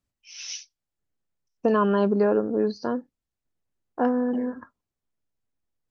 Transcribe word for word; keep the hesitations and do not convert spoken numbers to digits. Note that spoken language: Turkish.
Seni anlayabiliyorum bu yüzden. Ee,